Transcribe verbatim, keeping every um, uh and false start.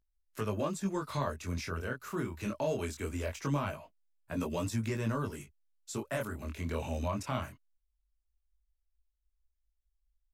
For the ones who work hard to ensure their crew can always go the extra mile, and the ones who get in early so everyone can go home on time.